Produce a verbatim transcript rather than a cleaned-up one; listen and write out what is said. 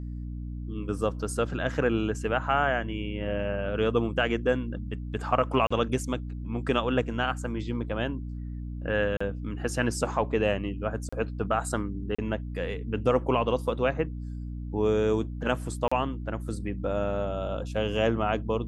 مم، بالظبط. بس هو في الاخر السباحه يعني آه، رياضه ممتعه جدا، بت- بتحرك كل عضلات جسمك. ممكن اقول لك انها احسن من الجيم كمان، آه، من حيث يعني الصحه وكده. يعني الواحد صحته بتبقى احسن لانك بتدرب كل العضلات في وقت واحد. و- والتنفس طبعا، التنفس بيبقى شغال معاك برضو.